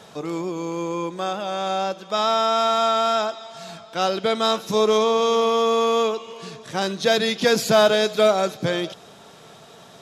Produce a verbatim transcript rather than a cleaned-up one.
رومد بر قلب من فرود خنجری که سرت را از پیک